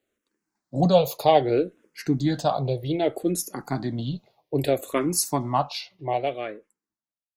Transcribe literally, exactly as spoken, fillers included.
Rudolf Kagel studierte an der Wiener Kunstakademie unter Franz von Matsch Malerei.